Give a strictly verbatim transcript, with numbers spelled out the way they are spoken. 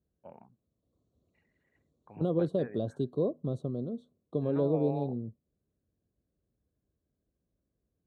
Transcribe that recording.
o como ¿Una bolsa de parte de la plástico, más o menos? Como luego No, vienen.